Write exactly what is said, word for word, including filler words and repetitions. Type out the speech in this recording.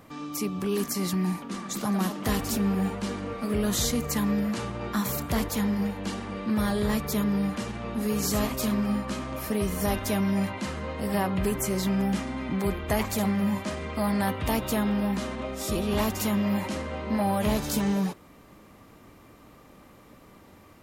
Τσιμπλίτσες μου, στο ματάκι μου, γλωσσίτσα μου, αυτάκια μου, μαλάκια μου, βυζάκια μου, φρυδάκια μου, γαμπίτσες μου, μπουτάκια μου, γονατάκια μου, χυλάκια μου, μωράκι μου.